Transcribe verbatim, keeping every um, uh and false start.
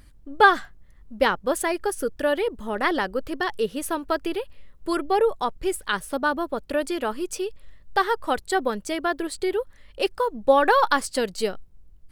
ବାଃ! ବ୍ୟାବସାୟିକ ସୂତ୍ରରେ ଭଡ଼ା ଲାଗୁଥିବା ଏହି ସମ୍ପତ୍ତିରେ ପୂର୍ବରୁ ଅଫିସ୍ ଆସବାବପତ୍ର ଯେ ରହିଛି, ତାହା ଖର୍ଚ୍ଚ ବଞ୍ଚେଇବା ଦୃଷ୍ଟିରୁ ଏକ ବଡ଼ ଆଶ୍ଚର୍ଯ୍ୟ।